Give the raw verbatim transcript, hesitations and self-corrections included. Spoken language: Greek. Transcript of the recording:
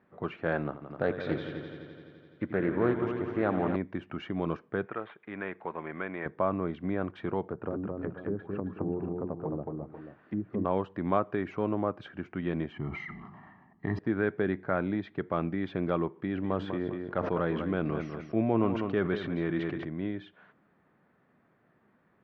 τριακόσια ένα τα εξής. Η περιβόητος και θεία μονή της του Σίμωνος Πέτρας είναι οικοδομημένη επάνω εις μίαν ξηρόπετρα, εξέχουσαν του όρους κατά πολλά. Ο ναός τιμάται εις όνομα της Χριστουγεννήσεως. Έστι δε περί καλής και παντής εγκαλοπής μας καθοραϊσμένος, ου μόνον σκεύεσιν ιερείς και τιμής,